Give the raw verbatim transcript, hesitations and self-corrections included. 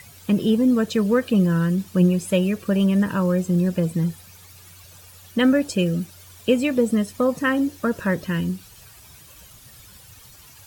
and even what you're working on when you say you're putting in the hours in your business. Number two, is your business full-time or part-time?